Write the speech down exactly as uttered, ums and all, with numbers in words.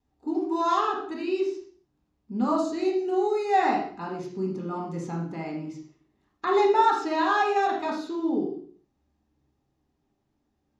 Con voatris? No sin nuie, ha risposto l'uomo de Sant'Enis. Alle masse ai arcassù.